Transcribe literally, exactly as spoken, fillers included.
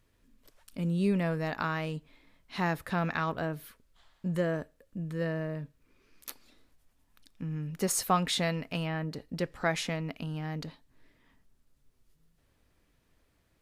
And you know that I have come out of the the um, dysfunction and depression and